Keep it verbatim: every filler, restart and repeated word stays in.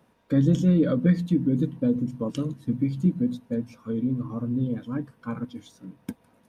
Галилей объектив бодит байдал болон субъектив бодит байдал хоёрын хоорондын ялгааг гаргаж ирсэн.